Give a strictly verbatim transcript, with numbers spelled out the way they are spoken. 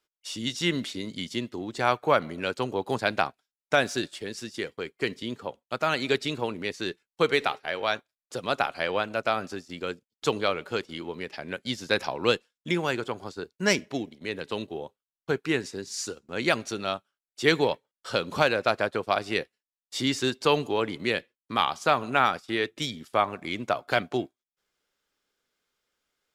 习近平已经独家冠名了中国共产党，但是全世界会更惊恐。那当然，一个惊恐里面是会不会打台湾，怎么打台湾，那当然这是一个重要的课题，我们也谈了，一直在讨论。另外一个状况是内部里面的中国会变成什么样子呢？结果很快的大家就发现，其实中国里面马上那些地方领导干部